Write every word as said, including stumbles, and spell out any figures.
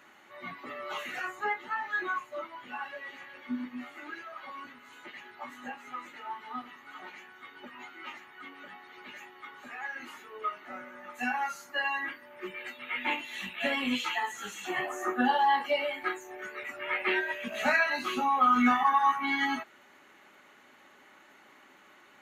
Wenn ich das jetzt beginnt, wenn ich nur morgen